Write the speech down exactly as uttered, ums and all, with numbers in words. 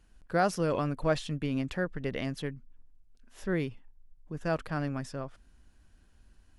Groslow, on the question being interpreted, answered, "Three, without counting myself."